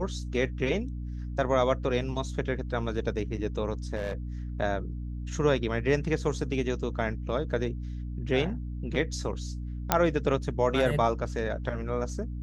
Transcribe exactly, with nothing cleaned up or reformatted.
Source, gate, drain, তারপর আবার তোর এন মসফেটের ক্ষেত্রে আমরা যেটা দেখি যে তোর হচ্ছে শুরু হয় কি মানে ড্রেন থেকে সোর্সের দিকে যেহেতু কারেন্ট ফ্লো হয়, কাজেই ড্রেন, গেট, সোর্স। আর ওইতে তোর হচ্ছে বডি আর বাল্ক আছে, টার্মিনাল আছে।